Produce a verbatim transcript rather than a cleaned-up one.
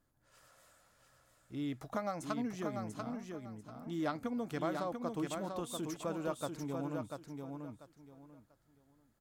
이 북한강 상류 지역입니다. 상류 지역입니다. 이 양평동 개발 사업과 도이치모터스 주가 조작 같은 경우는 같은 경우는